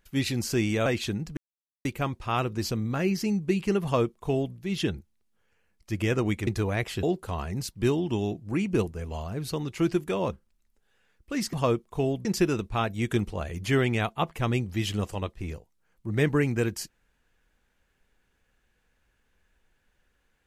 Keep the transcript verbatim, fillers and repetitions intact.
Vision C E O to become part of this amazing beacon of hope called Vision. Together we can into action all kinds, build or rebuild their lives on the truth of God. Please hope called consider the part you can play during our upcoming Visionathon appeal, remembering that it's